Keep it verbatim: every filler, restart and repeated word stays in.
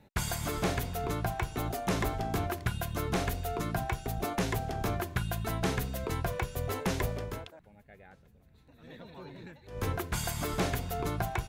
Una cagata.